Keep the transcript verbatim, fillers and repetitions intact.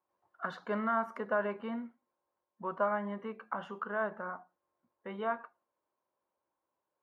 Azken nahasketarekin, bota gainetik azukrea eta pellak